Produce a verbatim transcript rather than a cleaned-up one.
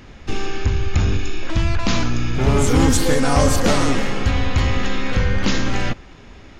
Du suchst den Ausgang.